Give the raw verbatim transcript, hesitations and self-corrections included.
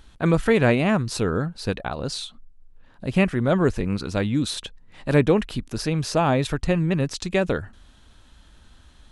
"I'm afraid I am, sir," said Alice. "I can't remember things as I used, and I don't keep the same size for ten minutes together."